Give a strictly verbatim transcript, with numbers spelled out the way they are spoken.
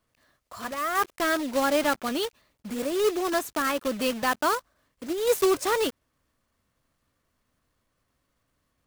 खराब काम गरेर पनि धेरै बोनस पाएको देख्दा त रिस उठ्छ नि।